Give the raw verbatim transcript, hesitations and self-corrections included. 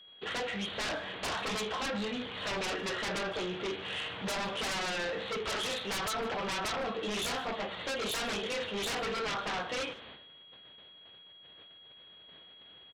très puissant, parce que les produits sont de, de très bonne qualité. Donc, euh, c'est pas juste la vente pour la vente. Les gens sont satisfaits, les gens maigrissent, les gens deviennent en santé.